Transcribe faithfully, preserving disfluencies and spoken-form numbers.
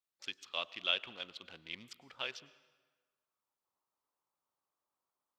Aufsichtsrat die Leitung eines Unternehmens gutheißen?